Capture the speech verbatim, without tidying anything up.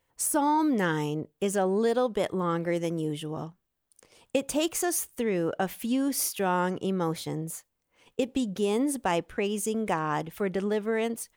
Psalm nine is a little bit longer than usual. It takes us through a few strong emotions. It begins by praising God for deliverance